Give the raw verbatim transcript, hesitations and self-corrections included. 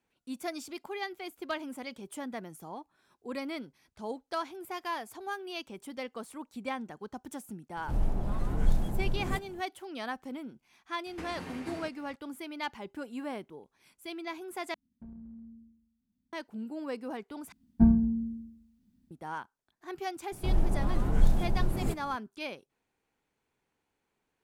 이천이십이 코리안 페스티벌 행사를 개최한다면서 올해는 더욱더 행사가 성황리에 개최될 것으로 기대한다고 덧붙였습니다. 세계 한인회 총연합회는 한인회 공공외교활동 세미나 발표 이외에도 세미나 행사장 공공외교활동 입니다. 한편 찰스윤 회장은 해당 세미나와 함께